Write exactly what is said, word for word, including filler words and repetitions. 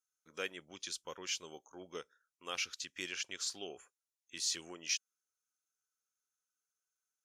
когда-нибудь из порочного круга наших теперешних слов, из всего ничтожного